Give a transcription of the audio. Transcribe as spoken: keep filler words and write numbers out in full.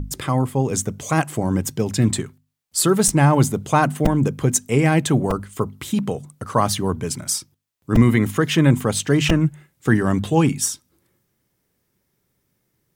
as powerful as the platform it's built into. ServiceNow is the platform that puts A I to work for people across your business, removing friction and frustration for your employees.